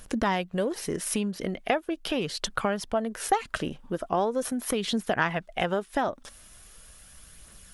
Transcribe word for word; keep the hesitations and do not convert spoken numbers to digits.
The diagnosis seems in every case to correspond exactly with all the sensations that I have ever felt.